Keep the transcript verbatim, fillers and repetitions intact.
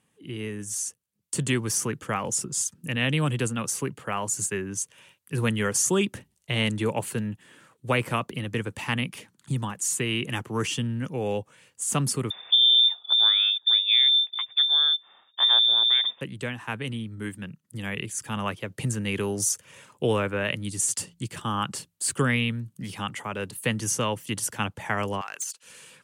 is to do with sleep paralysis. And anyone who doesn't know what sleep paralysis is, is when you're asleep and you often wake up in a bit of a panic. You might see an apparition or some sort of that you don't have any movement. You know, it's kind of like you have pins and needles all over and you just, you can't scream, you can't try to defend yourself, you're just kind of paralyzed.